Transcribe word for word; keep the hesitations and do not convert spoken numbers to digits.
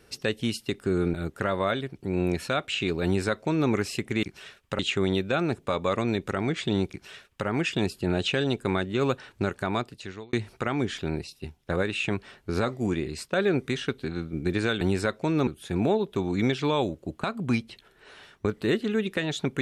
Статистик Кроваль сообщил о незаконном рассекречивании данных по оборонной промышленности начальником отдела наркомата тяжелой промышленности товарищем Загурия. И Сталин пишет резолюцию о незаконном Молотову и Межлауку. Как быть? Вот эти люди, конечно,